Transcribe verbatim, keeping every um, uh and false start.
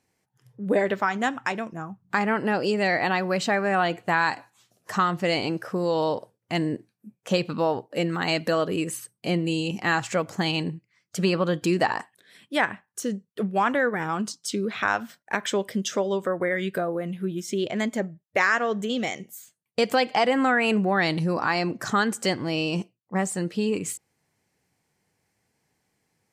Where to find them? I don't know. I don't know either. And I wish I were like that confident and cool and capable in my abilities in the astral plane to be able to do that. Yeah, to wander around, to have actual control over where you go and who you see, and then to battle demons. It's like Ed and Lorraine Warren, who I am constantly, rest in peace,